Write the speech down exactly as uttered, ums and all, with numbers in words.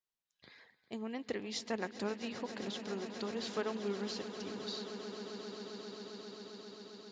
En una entrevista, el actor dijo que los productores fueron muy receptivos.